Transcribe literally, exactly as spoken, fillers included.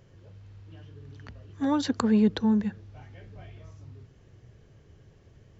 музыка в ютубе